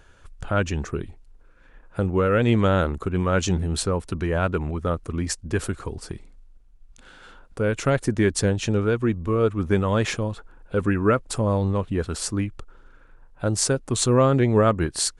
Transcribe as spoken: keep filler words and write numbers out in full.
pageantry, and where any man could imagine himself to be Adam without the least difficulty. They attracted the attention of every bird within eyeshot, every reptile not yet asleep, and set the surrounding rabbits